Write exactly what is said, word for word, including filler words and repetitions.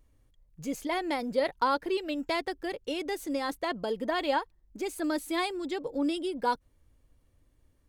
जिसलै मैनेजर आखरी मिंटै तक्कर एह् दस्सने आस्तै बलगदा रेहा जे समस्याएं मूजब उ'नें गी गाह्क